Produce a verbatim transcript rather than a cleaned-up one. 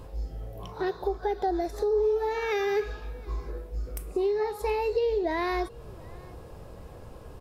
Ocupa toda sua. Se você é de lá.